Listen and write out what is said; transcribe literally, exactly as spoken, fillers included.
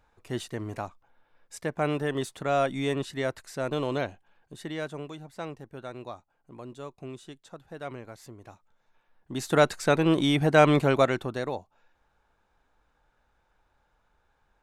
게시됩니다. 스테판 데 미스투라 유엔 시리아 특사는 오늘 시리아 정부 협상 대표단과 먼저 공식 첫 회담을 갖습니다. 미스투라 특사는 이 회담 결과를 토대로